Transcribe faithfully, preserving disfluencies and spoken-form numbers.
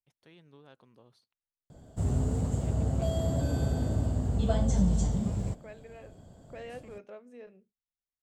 Estoy en duda con dos. 이번 정류장은 ¿Cuál era, cuál era tu otra opción?